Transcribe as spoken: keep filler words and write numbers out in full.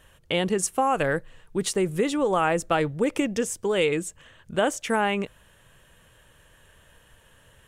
and his father, which they visualize by wicked displays, thus trying